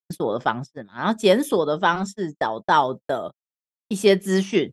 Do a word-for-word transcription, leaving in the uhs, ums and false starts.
索的方式嘛，然后检索的方式找到的一些资讯，